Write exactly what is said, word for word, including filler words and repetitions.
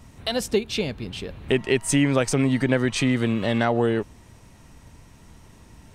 and a state championship. It, it seems like something you could never achieve, and, and now we're